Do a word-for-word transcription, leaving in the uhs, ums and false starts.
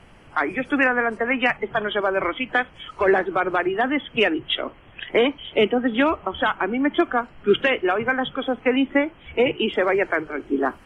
Ah, yo estuviera delante de ella, esta no se va de rositas con las barbaridades que ha dicho. ¿Eh? Entonces yo, o sea, a mí me choca que usted la oiga las cosas que dice, ¿eh? Y se vaya tan tranquila.